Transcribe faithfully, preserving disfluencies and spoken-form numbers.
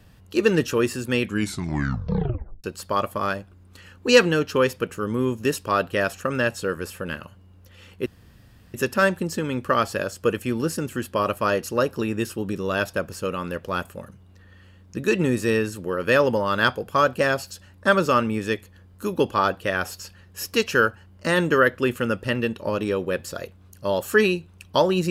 Given the choices made recently at Spotify, we have no choice but to remove this podcast from that service for now. It's a time-consuming process, but if you listen through Spotify, it's likely this will be the last episode on their platform. The good news is we're available on Apple Podcasts, Amazon Music, Google Podcasts, Stitcher, and directly from the Pendant Audio website. All free, all easy